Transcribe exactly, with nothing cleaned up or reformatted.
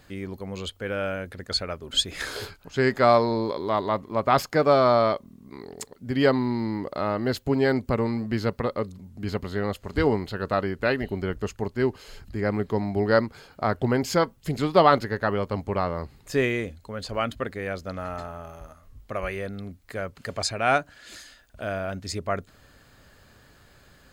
I el que mos espera crec que serà dur, sí. O sigui que el, la, la, la tasca de, diríem, uh, més punyent per un vicepre, uh, vicepresident esportiu, un secretari tècnic, un director esportiu, diguem-li com vulguem, uh, comença fins i tot abans que acabi la temporada. Sí, comença abans perquè ja has d'anar preveient què, què passarà, uh, anticipar